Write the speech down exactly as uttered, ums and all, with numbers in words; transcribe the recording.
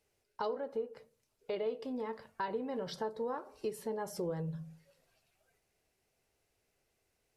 Aurretik, eraikinak Arimen Ostatua izena zuen.